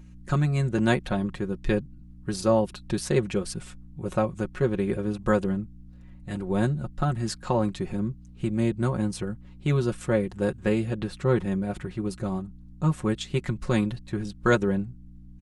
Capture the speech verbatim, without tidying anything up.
coming in the night time to the pit, resolved to save Joseph without the privity of his brethren. And when, upon his calling to him, he made no answer, he was afraid that they had destroyed him after he was gone, of which he complained to his brethren.